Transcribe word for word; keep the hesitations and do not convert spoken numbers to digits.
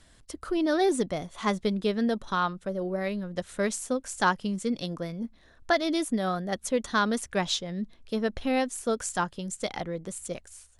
to Queen Elizabeth has been given the palm for the wearing of the first silk stockings in England, but it is known that Sir Thomas Gresham gave a pair of silk stockings to Edward the Sixth.